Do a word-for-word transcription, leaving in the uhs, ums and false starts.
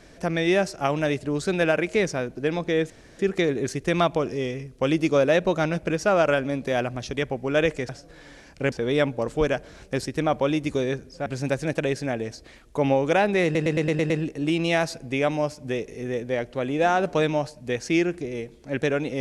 Estas medidas a una distribución de la riqueza. Tenemos que decir que el sistema eh, político de la época no expresaba realmente a las mayorías populares que se veían por fuera del sistema político y de esas representaciones tradicionales. Como grandes líneas, digamos, de, de, de actualidad, podemos decir que el peronismo